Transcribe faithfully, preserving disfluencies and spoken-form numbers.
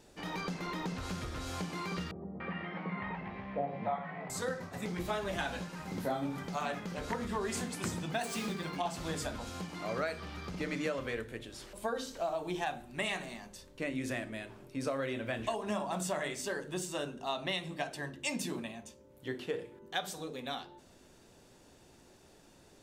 Sir, I think we finally have it. You found them? Uh, according to our research, this is the best team we could have possibly assembled. All right. Give me the elevator pitches. First, uh, we have Man-Ant. Can't use Ant-Man. He's already an Avenger. Oh, no, I'm sorry, sir. This is a, a man who got turned into an ant. You're kidding. Absolutely not.